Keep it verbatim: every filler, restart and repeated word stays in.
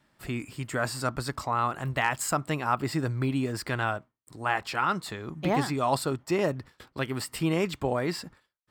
He he dresses up as a clown, and that's something obviously the media is gonna latch onto because yeah. he also did like it was teenage boys